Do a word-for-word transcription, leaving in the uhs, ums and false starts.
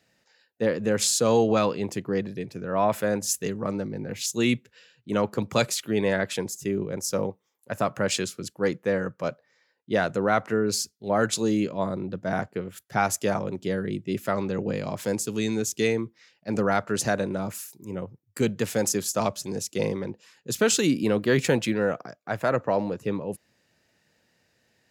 They're, they're so well integrated into their offense. They run them in their sleep, you know, complex screening actions too. And so I thought Precious was great there. But yeah, the Raptors, largely on the back of Pascal and Gary, they found their way offensively in this game. And the Raptors had enough, you know, good defensive stops in this game. And especially, you know, Gary Trent Junior, I, I've had a problem with him over